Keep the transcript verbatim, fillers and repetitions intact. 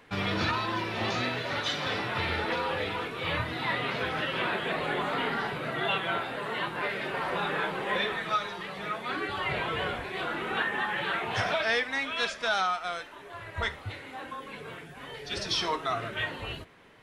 Evening, just uh, a quick, just a short note.